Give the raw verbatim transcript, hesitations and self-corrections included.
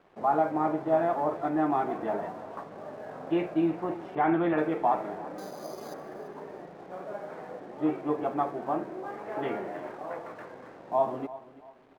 बालक महाविद्यालय और कन्या महाविद्यालय के तीन सौ छियानवे लड़के पास हैं जो जो कि अपना कूपन ले गए और